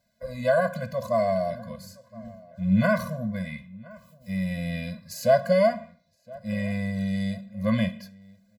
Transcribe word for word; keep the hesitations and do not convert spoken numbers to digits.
ירק לתוך הכוס. נחו בי סקה ומת.